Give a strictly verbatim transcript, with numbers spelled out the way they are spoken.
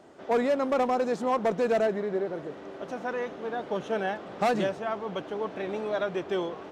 और ये नंबर हमारे देश में और बढ़ते जा रहा है धीरे धीरे करके। अच्छा सर, एक मेरा क्वेश्चन है। हाँ जी। जैसे आप बच्चों को ट्रेनिंग वगैरह देते हो